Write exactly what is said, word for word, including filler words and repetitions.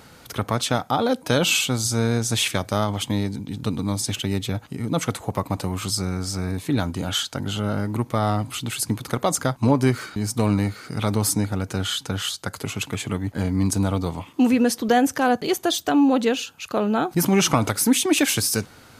Podkarpacia, ale też z, ze świata. Właśnie do, do nas jeszcze jedzie na przykład chłopak Mateusz z, z Finlandii aż. Także grupa przede wszystkim podkarpacka, młodych, zdolnych, radosnych, ale też, też tak troszeczkę się robi międzynarodowo. Mówimy studencka, ale jest też tam młodzież szkolna? Jest młodzież szkolna, tak. Zmieścimy się wszyscy.